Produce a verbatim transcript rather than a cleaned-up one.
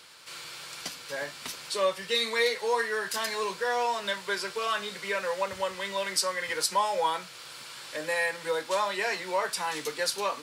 Okay? So if you're gaining weight or you're a tiny little girl and everybody's like, well, I need to be under a one to one wing loading, so I'm going to get a small one. And then be like, well, yeah, you are tiny, but guess what?